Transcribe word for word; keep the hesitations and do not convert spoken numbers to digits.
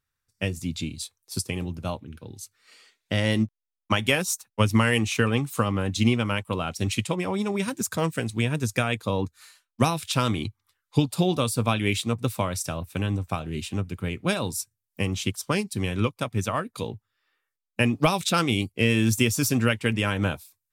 S D Gs, Sustainable Development Goals. And my guest was Marion Sherling from uh, Geneva Macro Labs. And she told me, oh, you know, we had this conference. We had this guy called Ralph Chami who told us a valuation of the forest elephant and the valuation of the great whales. And she explained to me, I looked up his article. And Ralph Chami is the assistant director at the I M F.